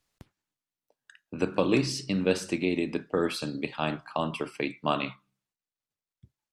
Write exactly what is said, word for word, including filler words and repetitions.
The police investigated the person behind counterfeit money.